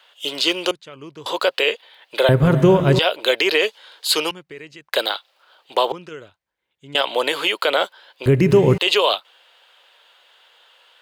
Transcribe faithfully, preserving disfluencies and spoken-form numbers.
ᱤᱧᱡᱤᱱ ᱫᱚ ᱪᱟᱹᱞᱩ ᱫᱚᱦᱚ ᱠᱟᱛᱮ ᱰᱨᱟᱭᱵᱷᱟᱨ ᱫᱚ ᱟᱡᱟᱜ ᱜᱟᱹᱰᱤ ᱨᱮ ᱥᱩᱱᱩᱢᱮ ᱯᱮᱨᱮᱡᱮᱫ ᱠᱟᱱᱟ᱾ ᱵᱟᱵᱚᱱ ᱫᱟᱹᱲᱟ, ᱤᱧᱟᱹᱜ ᱢᱚᱱᱮ ᱦᱩᱭᱩᱜ ᱠᱟᱱᱟ ᱜᱟᱹᱰᱤ ᱫᱚ ᱚᱴᱮᱡᱚᱜᱼᱟ।